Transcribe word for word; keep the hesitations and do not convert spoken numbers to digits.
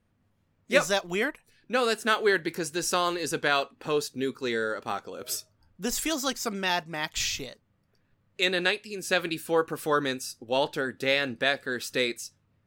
Yep. Is that weird? No, that's not weird, because this song is about post-nuclear apocalypse. This feels like some Mad Max shit. In a nineteen seventy-four performance, Walter Dan Becker states,